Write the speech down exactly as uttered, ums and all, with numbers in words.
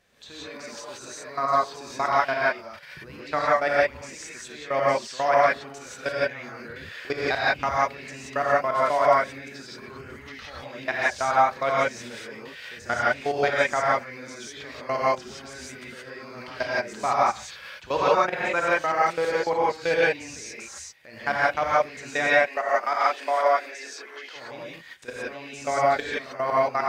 Two weeks into the second half, this is Margaret. Leetong making sixty-two-year-olds dry towards the thirteen hundred. With that, Pumpkins is running by five metres with a good Collie Cat start closes in the field. There's no four men covering as two-year-olds towards the midfield and that is last. twelve minutes left run first quarter thirteen six. And have Pumpkins down run arch five metres with Collie. The thirteen side two-year-old